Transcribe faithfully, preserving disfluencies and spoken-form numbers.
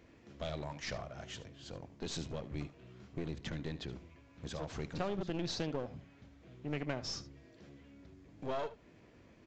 by a long shot, actually. So this is what we really turned into, is all free composers. Tell me about the new single, You Make a Mess. Well,